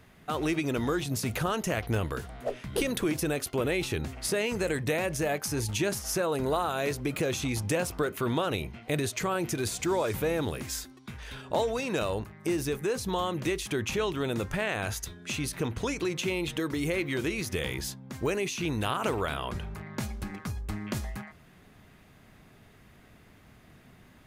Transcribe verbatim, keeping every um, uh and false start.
without leaving an emergency contact number. Kim tweets an explanation, saying that her dad's ex is just selling lies because she's desperate for money and is trying to destroy families. All we know is if this mom ditched her children in the past, she's completely changed her behavior these days. When is she not around?